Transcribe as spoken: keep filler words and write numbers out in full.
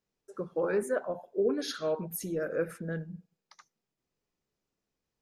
Gehäuse auch ohne Schraubenzieher öffnen.